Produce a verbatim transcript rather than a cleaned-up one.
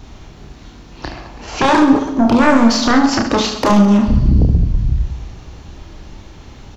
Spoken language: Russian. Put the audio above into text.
фильм белое солнце пустыни.